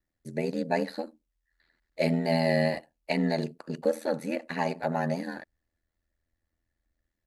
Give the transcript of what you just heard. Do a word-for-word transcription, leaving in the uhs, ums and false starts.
بالنسبة لي بايخة، ان ان القصة دي هيبقى معناها